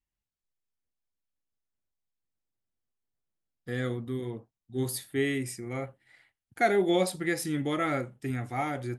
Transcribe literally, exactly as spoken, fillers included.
É o do Ghostface lá. Cara, eu gosto porque, assim, embora tenha vários,